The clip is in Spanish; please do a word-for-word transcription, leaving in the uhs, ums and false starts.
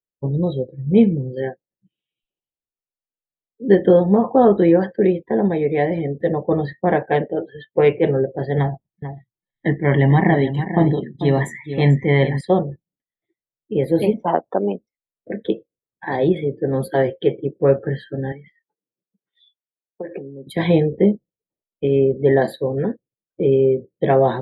Somos nosotros mismos, o sea, de todos modos, cuando tú llevas turista, la mayoría de gente no conoce para acá, entonces puede que no le pase nada. nada. El problema radica cuando llevas gente de la zona. Y eso sí, exactamente. Porque ahí sí tú no sabes qué tipo de persona es. Porque mucha gente eh, de la zona eh, trabaja